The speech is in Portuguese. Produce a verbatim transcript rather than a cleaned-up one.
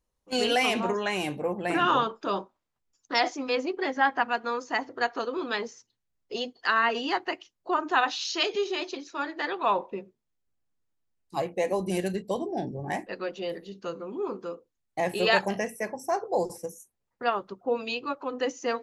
Sim, lembro, lembro, lembro. Pronto. Essa mesma empresa estava dando certo para todo mundo, mas e aí até que quando tava cheio de gente, eles foram e deram golpe. Aí pega o dinheiro de todo mundo, né? Pegou dinheiro de todo mundo. É, foi e o que a... aconteceu com essas bolsas. Pronto, comigo aconteceu